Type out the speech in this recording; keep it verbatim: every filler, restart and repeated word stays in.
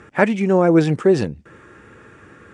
How did you know I was in prison?